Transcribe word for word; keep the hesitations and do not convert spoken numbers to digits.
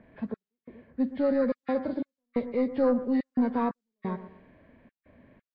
വിക്ടോറിയയുടെ ചരിത്രത്തിലെ ഏറ്റവും ഉയർന്ന താപനില.